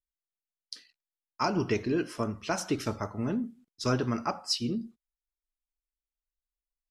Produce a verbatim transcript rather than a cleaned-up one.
Aludeckel von Plastikverpackungen sollte man abziehen.